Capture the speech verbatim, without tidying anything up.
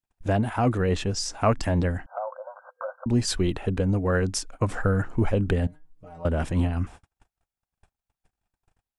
Then how gracious, how tender, how inexpressibly sweet had been the words of her who had been Violet Effingham.